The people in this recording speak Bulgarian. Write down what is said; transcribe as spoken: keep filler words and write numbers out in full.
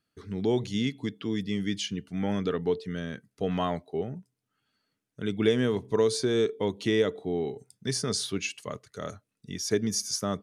технологии, които един вид ще ни помогнат да работиме по-малко. Нали, големия въпрос е, окей, ако наистина се случи това така и седмиците станат